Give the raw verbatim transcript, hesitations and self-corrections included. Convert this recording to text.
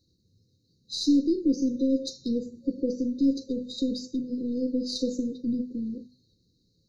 Shooting percentage is the percentage of shots in a row which result in a goal.